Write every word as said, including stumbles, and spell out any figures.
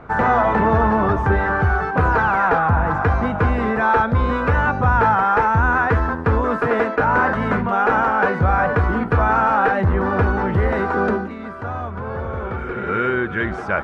Só você faz me tira minha paz. Você tá demais, vai e faz de um jeito que só você. D J Seth.